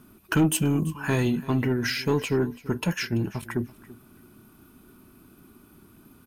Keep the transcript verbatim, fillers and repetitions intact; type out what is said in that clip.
Khonsu Hay under sheltered protection after